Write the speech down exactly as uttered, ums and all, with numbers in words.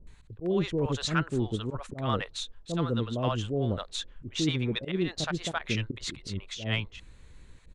The boys brought us handfuls of rough garnets, some of them as large as walnuts, receiving with evident satisfaction biscuits in exchange.